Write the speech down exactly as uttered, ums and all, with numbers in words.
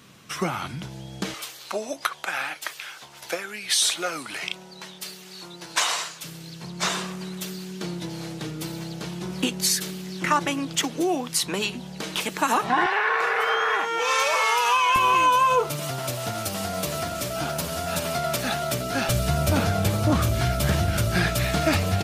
Run. Walk back very slowly. It's coming towards me, Kipper.